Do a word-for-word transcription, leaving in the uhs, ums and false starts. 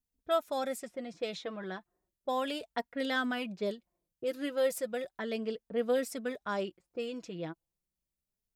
ഇലക്ട്രോഫോറെസിസിന് ശേഷമുള്ള polyacrylamide gel irreversible അല്ലെങ്കിൽ reversible ആയി സ്റ്റെയിൻ ചെയ്യാം.